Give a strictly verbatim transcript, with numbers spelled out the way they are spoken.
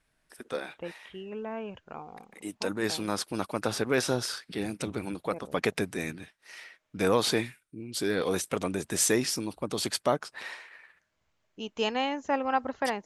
Sí, ta- Tequila y ron. Y tal Ok. vez unas, unas cuantas cervezas, que tal vez unos cuantos Cerveza. paquetes de, de, de doce, mm, sí, o de, perdón, de, de seis, unos cuantos six packs. ¿Y tienes alguna preferencia?